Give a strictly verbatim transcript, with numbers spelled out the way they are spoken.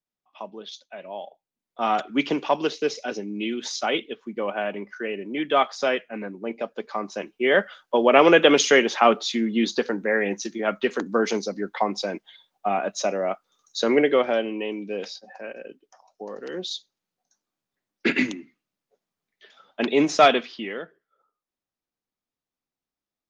published at all. Uh, we can publish this as a new site if we go ahead and create a new doc site and then link up the content here. But what I want to demonstrate is how to use different variants if you have different versions of your content, uh, et cetera. So I'm going to go ahead and name this headquarters. And inside of here,